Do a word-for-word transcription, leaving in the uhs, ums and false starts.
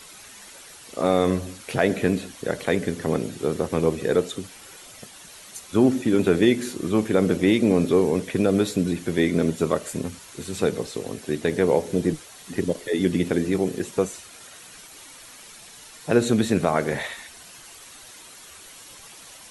Ähm, Kleinkind, ja, Kleinkind kann man, da sagt man, glaube ich, eher dazu. So viel unterwegs, so viel am Bewegen und so. Und Kinder müssen sich bewegen, damit sie wachsen. Ne? Das ist einfach so. Und ich denke aber auch mit dem Thema K I und Digitalisierung ist das alles so ein bisschen vage.